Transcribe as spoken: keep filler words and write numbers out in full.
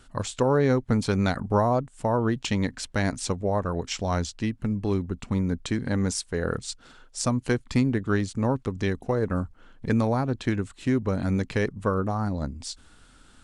Our story opens in that broad, far-reaching expanse of water which lies deep in blue between the two hemispheres, some fifteen degrees north of the equator, in the latitude of Cuba and the Cape Verde Islands.